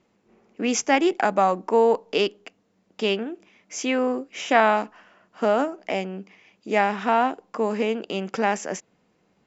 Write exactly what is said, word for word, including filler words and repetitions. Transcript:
we studied about Goh Eck Kheng Siew Shaw Her and Yahya Cohen in class